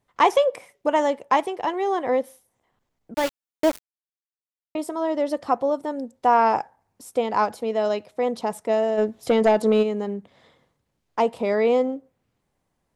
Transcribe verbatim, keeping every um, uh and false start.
I think what I like, I think Unreal and Earth, like, they're very similar. There's a couple of them that stand out to me though. Like Francesca stands out to me, and then Icarian.